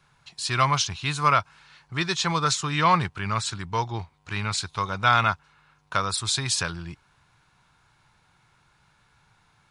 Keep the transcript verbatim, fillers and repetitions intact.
siromašnih izvora, vidjet ćemo da su i oni prinosili Bogu prinose toga dana kada su se iselili.